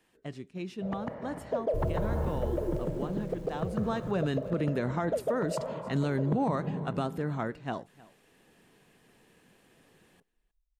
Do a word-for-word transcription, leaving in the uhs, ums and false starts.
Education Month, let's help get our goal of one hundred thousand black women putting their hearts first and learn more about their heart health.